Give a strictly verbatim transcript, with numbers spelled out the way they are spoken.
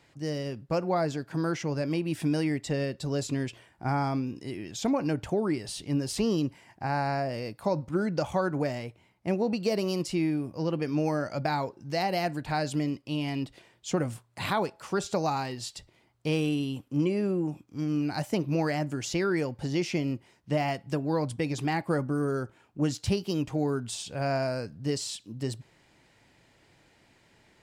the Budweiser commercial that may be familiar to, to listeners, um, somewhat notorious in the scene, uh, called Brewed the Hard Way. And we'll be getting into a little bit more about that advertisement and sort of how it crystallized a new, mm, I think, more adversarial position that the world's biggest macro brewer was taking towards uh, this this.